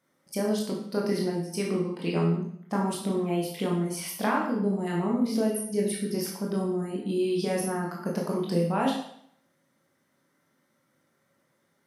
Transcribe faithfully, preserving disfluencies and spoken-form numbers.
Хотела, чтобы кто-то из моих детей был бы приемным. Потому что у меня есть приемная сестра, как бы моя мама взяла девочку из детского дома, и я знаю, как это круто и важно.